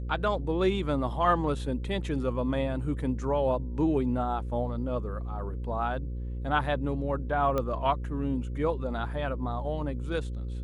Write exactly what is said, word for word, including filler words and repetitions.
I don't believe in the harmless intentions of a man who can draw a bowie knife on another, I replied, and I had no more doubt of the octoroon's guilt than I had of my own existence.